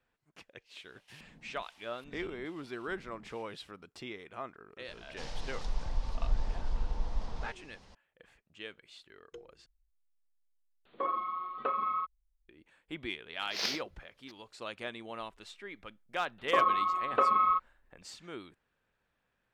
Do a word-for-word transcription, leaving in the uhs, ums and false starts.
Okay, sure. Shotguns. He, he was the original choice for the T eight hundred. Yeah. The Jimmy Stewart thing. Uh, yeah. Imagine if, if Jimmy Stewart was... He'd be the ideal pick. He looks like anyone off the street, but goddamn it, he's handsome and smooth.